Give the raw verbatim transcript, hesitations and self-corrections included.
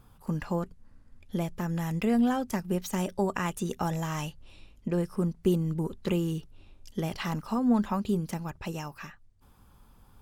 คุณทศและตำนานเรื่องเล่าจากเว็บไซต์ โอ อาร์ จี ออนไลน์โดยคุณปิ่นบุตรีและฐานข้อมูลท้องถิ่นจังหวัดพะเยาค่ะ